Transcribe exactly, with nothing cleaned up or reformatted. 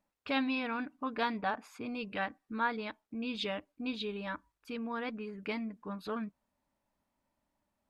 Kamiṛun, Uganda, Sinigal, Mali, Niger, Nijirya d timura i d-yezgan deg unẓul n Tefriqt.